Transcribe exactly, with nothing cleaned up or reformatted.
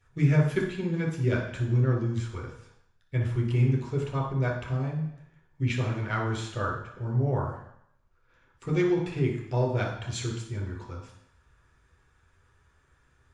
We have fifteen minutes yet to win or lose with, and if we gain the cliff top in that time, we shall have an hour's start, or more, for they will take all that to search the undercliff.